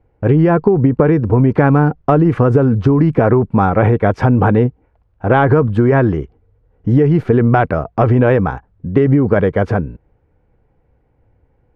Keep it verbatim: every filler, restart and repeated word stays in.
रियाको विपरीत भूमिकामा अली फजल जोडीका रूपमा रहेका छन् भने राघव जुयालले यही फिल्मबाट अभिनयमा डेब्यू गरेका छन्।